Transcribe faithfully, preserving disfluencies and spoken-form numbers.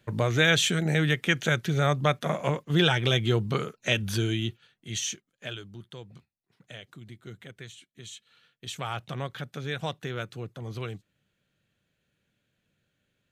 Az elsőnél ugye kétezer-tizenhatban a világ legjobb edzői is előbb-utóbb elküldik őket, és, és, és váltanak. Hát azért hat évet voltam az olimpián.